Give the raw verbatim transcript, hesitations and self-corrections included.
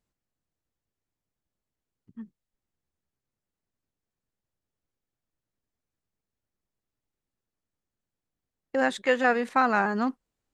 Eu acho que eu já ouvi falar. Não